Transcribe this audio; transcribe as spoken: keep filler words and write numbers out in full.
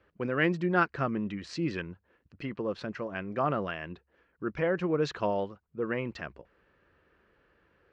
When the rains do not come in due season, the people of central Anganaland repair to what is called the Rain Temple.